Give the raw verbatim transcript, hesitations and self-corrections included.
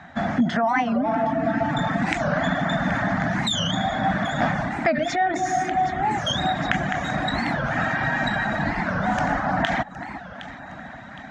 drawing, pictures,